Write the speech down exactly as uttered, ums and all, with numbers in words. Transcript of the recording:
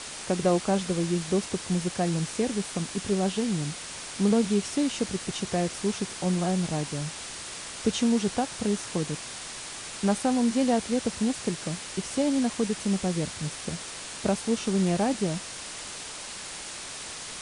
Когда у каждого есть доступ к музыкальным сервисам и приложениям, многие все еще предпочитают слушать онлайн-радио. Почему же так происходит? На самом деле ответов несколько, и все они находятся на поверхности. Прослушивание радио